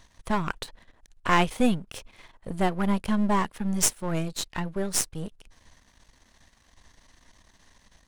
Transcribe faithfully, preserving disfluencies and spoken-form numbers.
thought, I think, that when I come back from this voyage I will speak.